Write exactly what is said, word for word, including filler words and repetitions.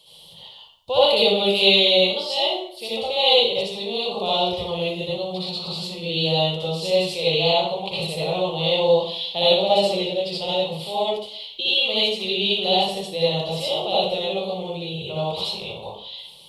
¿Por qué? Porque, no sé, siento que estoy muy ocupada últimamente, tengo muchas cosas en mi vida, entonces quería como que hacer algo nuevo, algo para salir de mi zona de confort y me inscribí en clases de natación para tenerlo como mi nuevo pasatiempo.